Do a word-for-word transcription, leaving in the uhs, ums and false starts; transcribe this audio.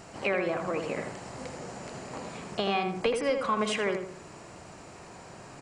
area right here. And basically the commissure